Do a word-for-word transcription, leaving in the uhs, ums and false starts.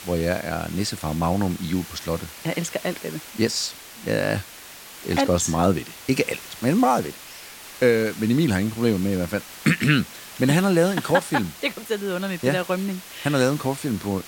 hvor jeg er nissefar Magnum i Jul på Slottet. Jeg elsker alt ved det. Yes. Jeg elsker alt. Også meget ved det. Ikke alt, men meget ved det. Øh, men Emil har ingen problemer med i hvert fald. Men han har lavet en kortfilm. Det kommer til at lyde underligt, ja. Det der rømning. Han har lavet en kortfilm på